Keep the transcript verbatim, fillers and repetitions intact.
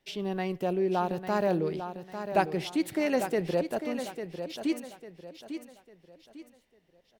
și înaintea Lui la arătarea Lui. Dacă știți că El este drept, atunci știți